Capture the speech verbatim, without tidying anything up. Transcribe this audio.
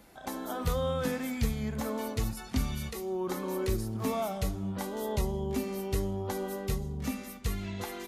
al oír irnos por nuestro amor.